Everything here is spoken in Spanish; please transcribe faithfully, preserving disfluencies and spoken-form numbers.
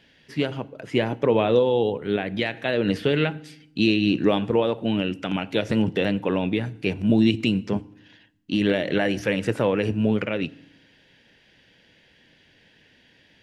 Si has, si has probado la yaca de Venezuela y lo han probado con el tamal que hacen ustedes en Colombia, que es muy distinto y la, la diferencia de sabores es muy radical.